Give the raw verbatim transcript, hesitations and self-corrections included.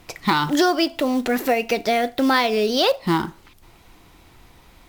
हाँ. जो भी तुम प्रेफर करते हो तुम्हारे लिए. हाँ.